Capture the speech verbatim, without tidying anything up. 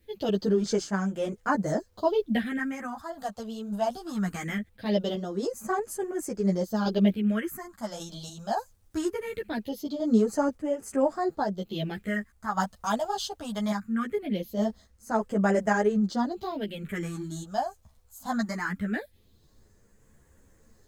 තොරතුරු විශේෂාංගයෙන් අද කොවිඩ් දහනවය රෝහල් ගතවීම වැඩිවීම ගැන කලබල නොවී සංසුන්ව සිටින ලෙස අගමැති මොරිසන් කළ ඉල්ලීම, පීඩනයට පත්ව සිටින නිව් සවුත් වේල්ස් රෝහල් පද්ධතිය මත තවත් අනවශ්‍ය පීඩනයක් නොදෙන ලෙස සෞඛ්‍ය බලධාරීන් ජනතාවගෙන් කළ ඉල්ලීම, හැමදෙනාටම